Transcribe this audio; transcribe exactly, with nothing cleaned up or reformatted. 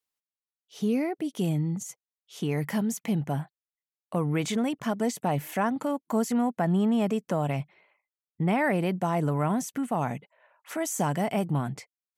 Here begins Here Comes Pimpa, originally published by Franco Cosimo Panini Editore, narrated by Laurence Bouvard for Saga Egmont,